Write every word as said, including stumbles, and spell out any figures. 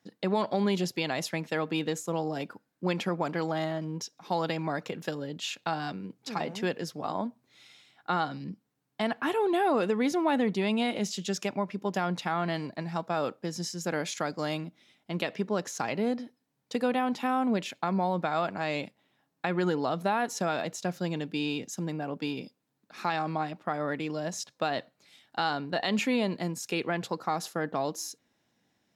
it won't only just be an ice rink. There will be this little like winter wonderland holiday market village um, tied mm-hmm. to it as well. Um, and I don't know. The reason why they're doing it is to just get more people downtown and, and help out businesses that are struggling and get people excited to go downtown, which I'm all about. And I, I really love that. So it's definitely going to be something that'll be high on my priority list. But um, the entry and, and skate rental costs for adults